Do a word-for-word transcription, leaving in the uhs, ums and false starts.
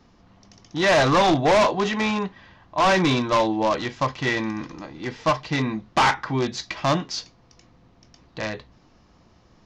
Yeah, lol what? What do you mean? I mean lol what? You fucking... You fucking backwards cunt. Dead.